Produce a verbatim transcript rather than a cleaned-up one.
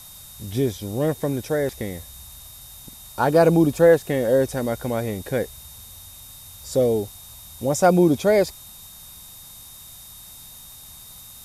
just run from the trash can. I gotta move the trash can every time I come out here and cut. So once I move the trash